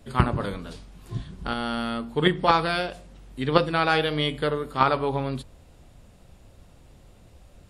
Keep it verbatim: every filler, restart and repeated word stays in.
காணப்படுகின்றது. குறிப்பாக இருபத்தி நாலாயிரம் ஏக்கர் காலபோகம்